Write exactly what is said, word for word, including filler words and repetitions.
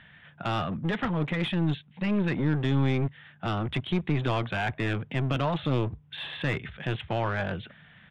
Uh, different locations, things that you're doing um, to keep these dogs active, and but also safe as far as